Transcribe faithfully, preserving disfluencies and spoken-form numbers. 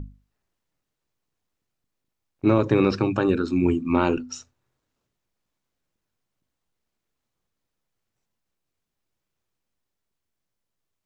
No, tengo unos compañeros muy malos.